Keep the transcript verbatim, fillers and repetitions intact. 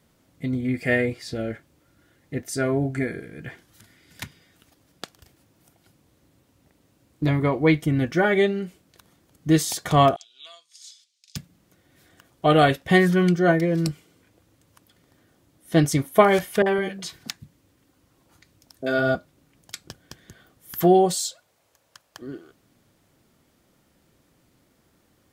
in the U K, so it's all good. Then we've got Waking the Dragon. This card I love. Odd Eyes Pendulum Dragon. Fencing Fire Ferret. Uh, Force